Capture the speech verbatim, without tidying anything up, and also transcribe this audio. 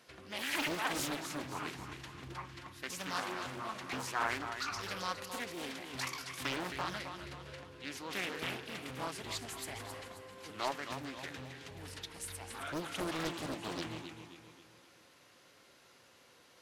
Idemo otprvi film, izložbe i pozorišne scene, nove knjige, muzičke scene, kulturni klubovi.